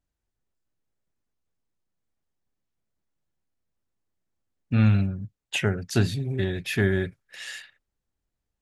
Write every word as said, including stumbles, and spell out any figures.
嗯，是自己去